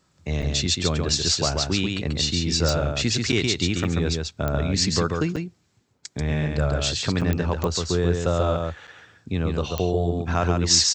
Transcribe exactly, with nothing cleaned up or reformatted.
and she's joined us just last week. And she's uh, she's a PhD from U S, uh, U C Berkeley, and uh, she's coming in to help us with uh, you know the whole how do we